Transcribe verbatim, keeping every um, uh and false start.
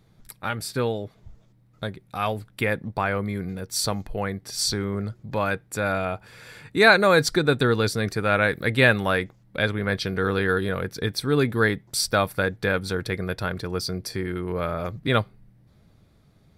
I'm still, like, I'll get Biomutant at some point soon, but, uh, yeah, no, it's good that they're listening to that. I, again, like, as we mentioned earlier, you know, it's, it's really great stuff that devs are taking the time to listen to, uh, you know,